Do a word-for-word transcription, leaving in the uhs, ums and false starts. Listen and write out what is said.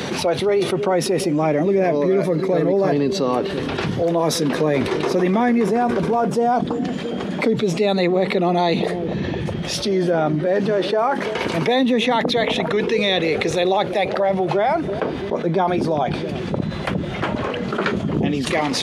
So it's ready for processing later. And look at that, all beautiful that, and clean. All clean that inside. All nice and clean. So the ammonia's out, the blood's out. Cooper's down there working on a Stu's um, banjo shark. And banjo sharks are actually a good thing out here because they like that gravel ground, what the gummy's like. And he's going